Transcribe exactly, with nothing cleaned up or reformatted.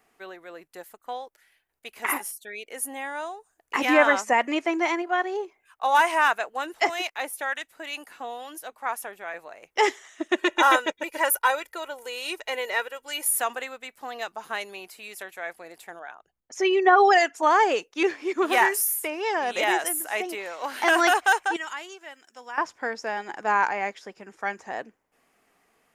really, really difficult because I, the street is narrow. Have yeah. you ever said anything to anybody? Oh, I have. At one point, I started putting cones across our driveway um, because I would go to leave and inevitably somebody would be pulling up behind me to use our driveway to turn around. So you know what it's like. You you yes. understand. Yes, it is I do. And like, you know, I even, the last person that I actually confronted,